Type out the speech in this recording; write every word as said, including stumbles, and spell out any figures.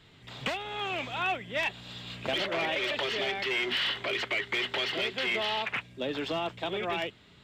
Boom! Oh, yes! Coming right. Plus nineteen. Body spike base plus nineteen. Lasers off. Lasers off. Coming right.